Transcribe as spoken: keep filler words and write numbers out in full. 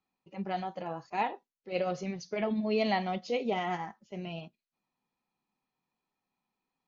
temprano a trabajar, pero si me espero muy en la noche, ya se me,